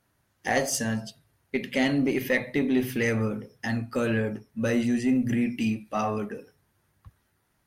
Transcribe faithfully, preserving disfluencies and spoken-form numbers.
As such, it can be effectively flavored and colored by using gritty powder.